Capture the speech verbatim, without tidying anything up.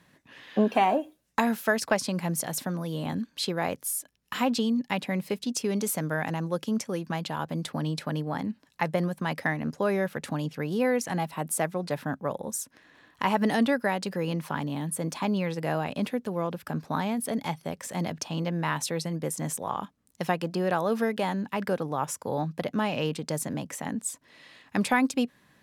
Okay. Our first question comes to us from Leanne. She writes, Hi, Jean. I turned fifty-two in December, and I'm looking to leave my job in twenty twenty-one. I've been with my current employer for twenty-three years, and I've had several different roles. I have an undergrad degree in finance, and ten years ago, I entered the world of compliance and ethics and obtained a master's in business law. If I could do it all over again, I'd go to law school, but at my age, it doesn't make sense. I'm trying to be